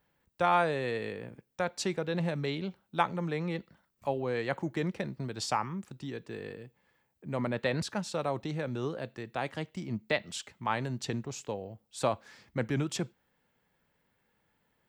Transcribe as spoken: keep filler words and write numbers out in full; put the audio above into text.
der, øh, der tikker denne her mail langt om længe ind, og øh, jeg kunne genkende den med det samme, fordi at, øh, når man er dansker, så er der jo det her med, at øh, der er ikke rigtig en dansk My Nintendo Store, så man bliver nødt til at